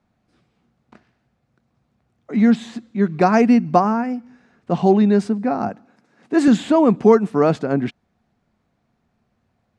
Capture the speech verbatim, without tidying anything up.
You're, you're guided by the holiness of God. This is so important for us to understand.